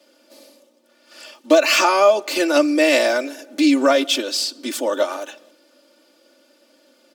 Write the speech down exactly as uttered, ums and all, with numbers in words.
But how can a man be righteous before God?